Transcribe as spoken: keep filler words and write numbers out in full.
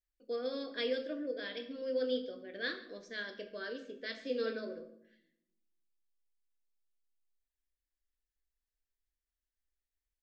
Puedo, hay otros lugares muy bonitos, ¿verdad? O sea, que pueda visitar si no logro.